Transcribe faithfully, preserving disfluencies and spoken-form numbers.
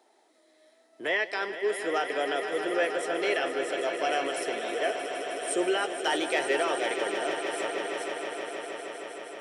नयाँ कामको सुरुवात गर्न खोज्नुभएको छ भने राम्रोसँग परामर्श लिएर शुभ लाभ तालिका हेरेर अगाडि बढ्न सक्नुहुन्छ।